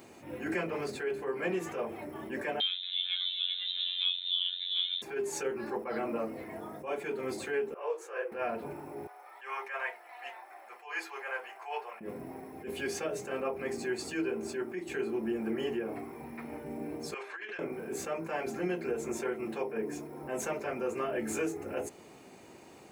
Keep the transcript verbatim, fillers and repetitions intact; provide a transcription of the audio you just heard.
You can demonstrate for many stuff. You can with certain propaganda. But if you demonstrate outside that, you're gonna be, the police will gonna be called on you. If you stand up next to your students, your pictures will be in the media. So freedom is sometimes limitless in certain topics, and sometimes does not exist at